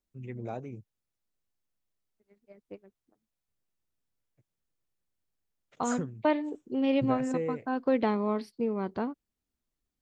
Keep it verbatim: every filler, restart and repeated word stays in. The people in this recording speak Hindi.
ये मिला दी। मुझे भी ऐसे लगता है। और पर मेरे मम्मी वैसे पापा का कोई डाइवोर्स नहीं हुआ था।